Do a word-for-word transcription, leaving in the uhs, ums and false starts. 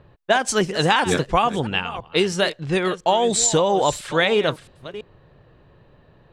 That's like that's yeah. the problem now. Is that they're all so afraid of